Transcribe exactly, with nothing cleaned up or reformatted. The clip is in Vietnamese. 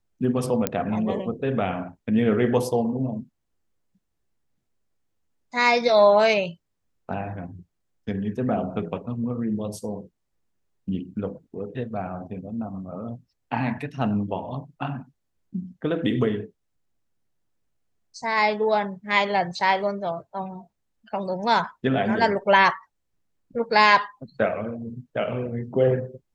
Ribosome là trạm năng lượng của tế bào, hình như là ribosome đúng không? Sai rồi. Ta rồi, hình như tế bào thực vật nó không có ribosome. Nhịp lục của tế bào thì nó nằm ở, à cái thành vỏ, à, cái lớp biểu bì. Sai luôn, hai lần sai luôn rồi, không, không đúng rồi. Với lại nó gì? là lục lạp. Lục lạp. Trời ơi, trời ơi quên.